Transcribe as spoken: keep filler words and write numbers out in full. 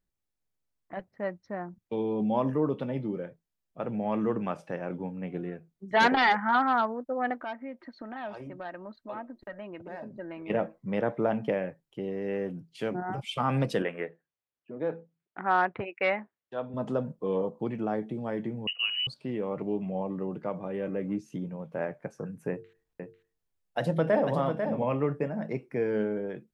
अच्छा अच्छा। तो मॉल रोड उतना ही दूर है। और मॉल रोड मस्त है यार घूमने के लिए। जाना है, हाँ हाँ, वो तो मैंने काफी अच्छा सुना है भाई, उसके बारे में, उस और वहां तो चलेंगे, पता है बिल्कुल चलेंगे। मेरा मेरा प्लान क्या है कि जब मतलब हाँ शाम में चलेंगे, क्योंकि हाँ ठीक है। जब मतलब अ, पूरी लाइटिंग वाइटिंग हो उसकी, और वो मॉल रोड का भाई अलग ही सीन होता है कसम से। अच्छा पता है अच्छा वहाँ पता है वो। मॉल रोड पे ना एक